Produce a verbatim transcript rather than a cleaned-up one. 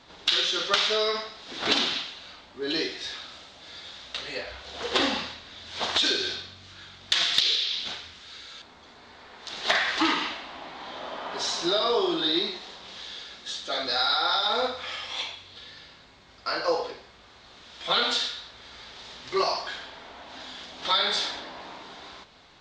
Pressure, pressure. Release. Yeah. Two. Slowly stand up and open. Punch, block, punch,